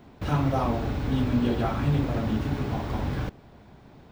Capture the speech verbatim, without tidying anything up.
ทางเรามีเงินเยียวยาให้ในกรณีที่คุณออกก่อนครับ